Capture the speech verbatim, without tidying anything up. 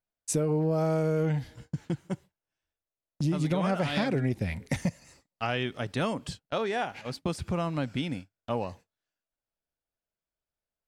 So uh, you, you don't have a hat am, or anything. I I don't. Oh yeah, I was supposed to put on my beanie. Oh well.